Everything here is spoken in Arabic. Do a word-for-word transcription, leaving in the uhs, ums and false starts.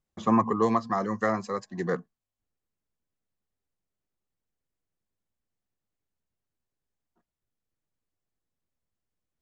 بس هم كلهم اسمع عليهم فعلا سلاسل الجبال.